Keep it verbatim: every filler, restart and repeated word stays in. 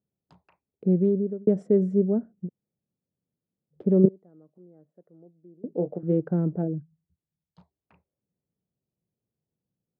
Ebiyiriro bya Ssezzibwa kilomita amakumi asatu mu bbiri okuva e Kampala.